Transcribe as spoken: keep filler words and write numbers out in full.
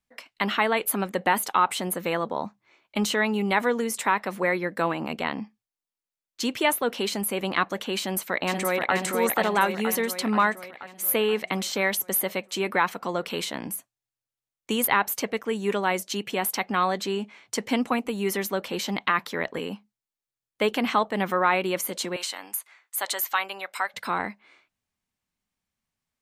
and highlight some of the best options available, ensuring you never lose track of where you're going again. G P S location-saving applications for Android are tools that allow users to mark, save, and share specific geographical locations. These apps typically utilize G P S technology to pinpoint the user's location accurately. They can help in a variety of situations, such as finding your parked car,